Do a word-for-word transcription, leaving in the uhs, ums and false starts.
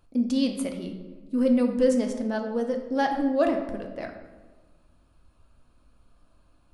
"Indeed," said he, "you had no business to meddle with it, let who would have put it there."